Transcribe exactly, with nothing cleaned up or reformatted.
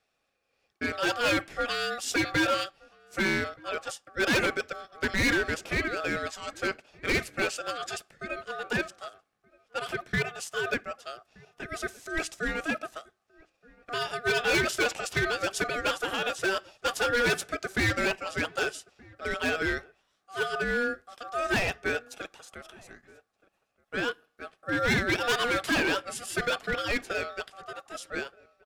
I'm pretty Simbera from I just read a bit the meter is cable there is on tip and each person I just put him on the dive top. Then I'm pretty to stand there but that was her first form of empathy. I read an Irish specialist here and that's a bit rough to hand itself. That's how really it's put the fear in it was with this. And there's another another I don't do that but it's got pastors to serve. Right? Right, right, right, another time, this is a bit for an item, but I did it this way.